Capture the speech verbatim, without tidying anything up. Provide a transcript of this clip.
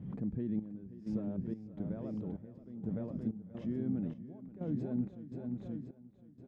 competing and is uh, being developed or has been developed in Germany. What goes into